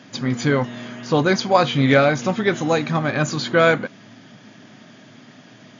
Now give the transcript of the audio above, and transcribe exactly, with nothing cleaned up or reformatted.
To me too. So thanks for watching, you guys. Don't forget to like, comment, and subscribe.